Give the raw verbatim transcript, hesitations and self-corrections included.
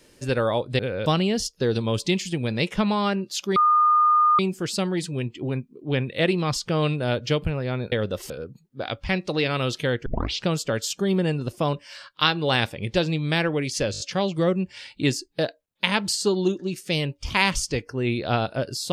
that are all the funniest. They're the most interesting when they come on screen. For some reason, when when when Eddie Moscone, uh, Joe Pantoliano, or the uh, Pantoliano's character Moscone starts screaming into the phone, I'm laughing. It doesn't even matter what he says. Charles Grodin is uh, absolutely fantastically uh, uh,